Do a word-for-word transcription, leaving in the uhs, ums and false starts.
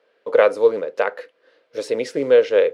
Okrát zvolíme tak, že si myslíme, že